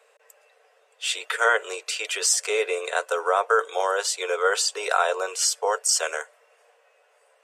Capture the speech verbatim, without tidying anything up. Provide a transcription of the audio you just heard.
She currently teaches skating at the Robert Morris University Island Sports Center.